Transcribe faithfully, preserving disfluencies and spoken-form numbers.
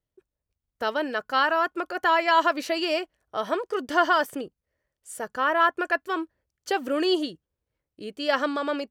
तव नकारात्मकतायाः विषये अहं क्रुद्धः अस्मि, सकारात्मकत्वं च वृणीहि इति अहं मम मित्रम्